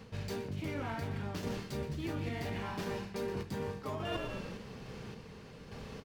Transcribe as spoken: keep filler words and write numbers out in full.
Here I come, you get high. Go